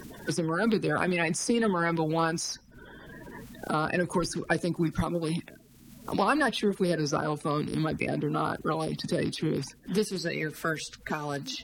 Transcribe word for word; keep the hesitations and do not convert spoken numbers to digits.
there's a marimba there. I mean, I'd seen a marimba once, uh, and of course, I think we probably. Well, I'm not sure if we had a xylophone in my band or not, really, to tell you the truth. This was at your first college